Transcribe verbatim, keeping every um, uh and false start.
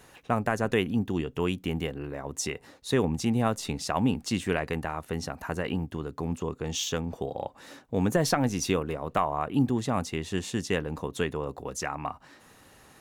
让大家对印度有多一点点的了解。所以我们今天要请小敏继续来跟大家分享她在印度的工作跟生活哦。我们在上一集其实有聊到啊，印度像其实是世界人口最多的国家嘛。